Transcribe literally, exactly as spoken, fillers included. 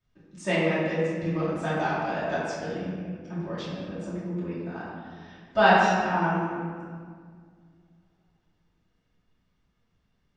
saying that that some people haven't said that, but that's really unfortunate that some people believe that. But, um